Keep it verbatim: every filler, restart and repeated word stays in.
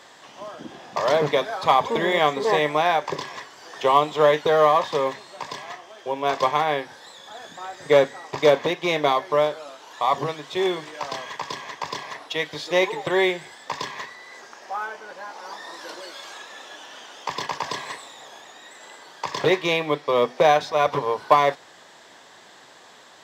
All right, we got the top three on the same lap. John's right there also, one lap behind. We got, we got Big Game out front. Hopper in the two. Jake the Snake in three. Big Game with the fast lap of a five.